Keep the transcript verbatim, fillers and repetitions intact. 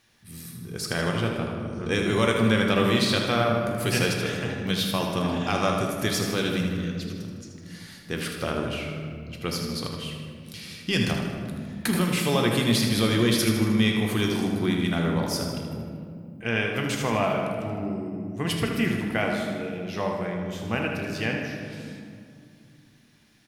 Esse cá agora já está. Agora, como devem estar a ouvir isto, já está, porque foi sexta. Mas faltam à data de terça-feira vinte bilhetes, portanto, deve escutar hoje, nas próximas horas. E então, que vamos falar aqui neste episódio extra gourmet com folha de rúcula e vinagre balsâmico? Uh, vamos falar do... Vamos partir do caso da jovem muçulmana, treze anos,